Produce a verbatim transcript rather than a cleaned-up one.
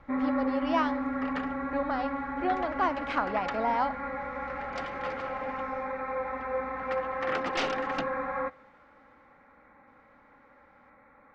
คุณพิมพ์วันนี้หรือยังรู้ไหมเรื่องนั้นกลายเป็นข่าวใหญ่ไปแล้ว